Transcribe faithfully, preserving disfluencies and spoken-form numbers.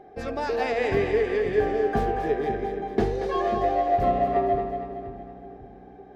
To my head today.